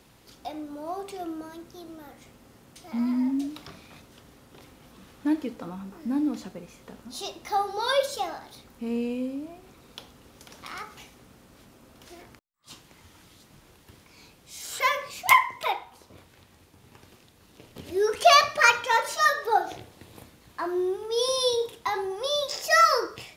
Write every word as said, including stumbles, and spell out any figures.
A motor monkey much. うん。なんて言ったの？何のおしゃべりしてたの？コマーシャル。へえ。You can't touch your shovel. A me, a me soak.